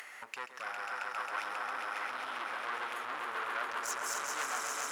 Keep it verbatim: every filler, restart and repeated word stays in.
Enquête à Royan, et puis on le retrouve là dans cette sixième année.